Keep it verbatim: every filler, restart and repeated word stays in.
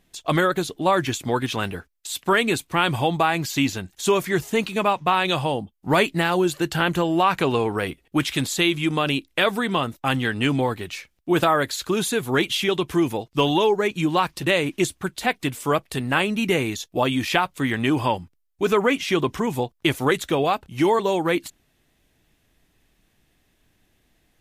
America's largest mortgage lender. Spring is prime home buying season, so if you're thinking about buying a home, right now is the time to lock a low rate, which can save you money every month on your new mortgage. With our exclusive Rate Shield approval, the low rate you lock today is protected for up to ninety days while you shop for your new home. With a Rate Shield approval, if rates go up, your low rate